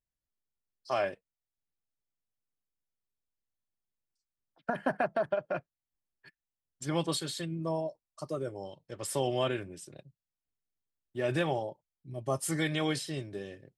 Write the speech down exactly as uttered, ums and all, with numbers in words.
はい。地元出身の方でも、やっぱそう思われるんですね。いや、でも、まあ、抜群に美味しいんで、